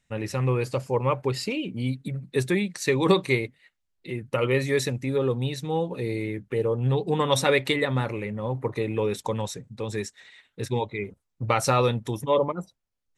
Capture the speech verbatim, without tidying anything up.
analizando de esta forma, pues sí, y, y estoy seguro que eh, tal vez yo he sentido lo mismo, eh, pero no, uno no sabe qué llamarle, ¿no? Porque lo desconoce. Entonces, es como que basado en tus normas.